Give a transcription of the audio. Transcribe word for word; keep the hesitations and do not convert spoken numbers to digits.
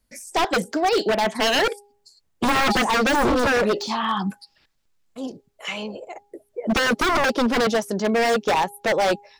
stuff is great, what I've heard. Yeah, but I listen for a great job. I, I, they're kind of making fun of Justin Timberlake, yes, but like